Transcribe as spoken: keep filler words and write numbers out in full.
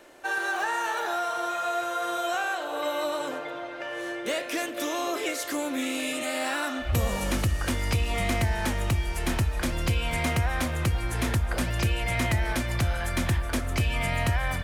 De când tu ești cu mine am tot. Cu tine am, cu tine am, cu tine am tot, cu tine am.